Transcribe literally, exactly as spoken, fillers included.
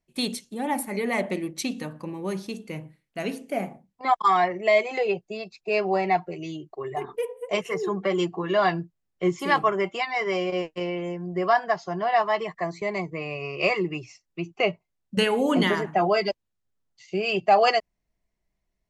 Stitch. Y ahora salió la de peluchitos, como vos dijiste. ¿La viste? No, la de Lilo y Stitch, qué buena película. Ese es un peliculón. Encima Sí. porque tiene de, de banda sonora varias canciones de Elvis, ¿viste? De Entonces está una. bueno. Sí, está bueno.